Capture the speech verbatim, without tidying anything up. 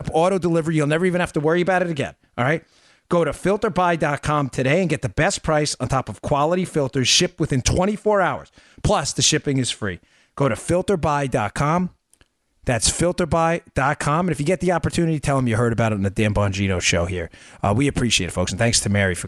auto delivery. You'll never even have to worry about it again. All right. Go to filter by dot com today and get the best price on top of quality filters shipped within twenty-four hours. Plus, the shipping is free. Go to filter by dot com. That's filter by dot com. And if you get the opportunity, tell them you heard about it on the Dan Bongino show here. Uh, we appreciate it, folks. And thanks to Mary for